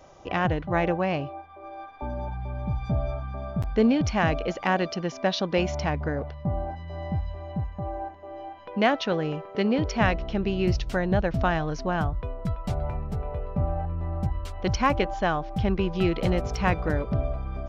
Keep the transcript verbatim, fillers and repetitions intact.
Be added right away. The new tag is added to the special base tag group. Naturally, the new tag can be used for another file as well. The tag itself can be viewed in its tag group.